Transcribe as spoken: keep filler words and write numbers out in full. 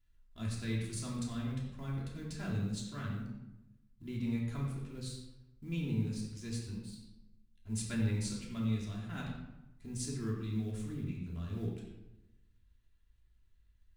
I stayed for some time at a private hotel in the Strand, leading a comfortless, meaningless existence, and spending such money as I had considerably more freely than I ought.